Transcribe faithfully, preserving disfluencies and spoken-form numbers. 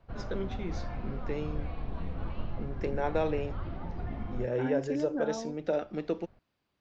Basicamente isso. Não tem, não tem nada além. E aí, Ah, às que vezes, aparece legal. muita, muita oportunidade